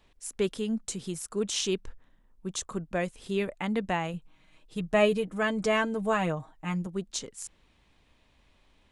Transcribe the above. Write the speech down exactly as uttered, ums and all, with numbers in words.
Speaking to his good ship, which could both hear and obey, he bade it run down the whale and the witches.